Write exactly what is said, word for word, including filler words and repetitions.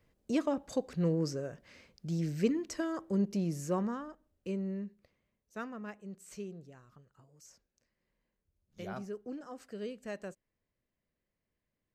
Ihrer Prognose die Winter und die Sommer in, sagen wir mal, in zehn Jahren aus? Denn ja. diese Unaufgeregtheit, das